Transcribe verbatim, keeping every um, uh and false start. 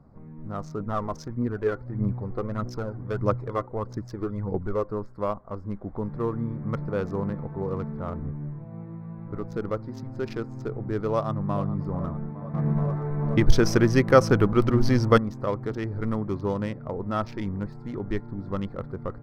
Následná masivní radioaktivní kontaminace vedla k evakuaci civilního obyvatelstva a vzniku kontrolní mrtvé zóny okolo elektrárny. V roce dva tisíce šest se objevila anomální zóna. I přes rizika se dobrodruzi zvaní stalkeři hrnou do zóny a odnášejí množství objektů zvaných artefaktů.